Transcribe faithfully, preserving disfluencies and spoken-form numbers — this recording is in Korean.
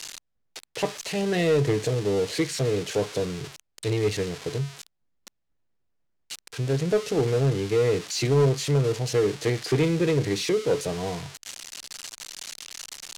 탑 텐에 들 정도 수익성이 좋았던 애니메이션이었거든. 근데 생각해보면은 이게 지금으로 치면은 사실 되게 그림 그리는 되게 쉬울 것 같잖아.